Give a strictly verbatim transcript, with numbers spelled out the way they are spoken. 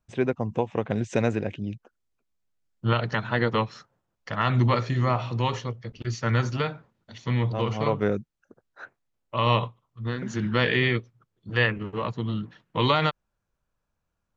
تلاتة ده كان طفرة، كان لسه نازل أكيد. لا كان حاجة تحفة. كان عنده بقى فيفا حداشر كانت لسه نازلة يا نهار ألفين وحداشر. أبيض. اه ننزل بقى ايه، لعب بقى طول. والله انا